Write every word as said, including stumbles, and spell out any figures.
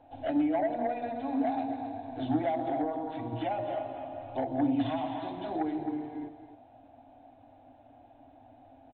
And the only way to do that is we have to work together, but we have to do it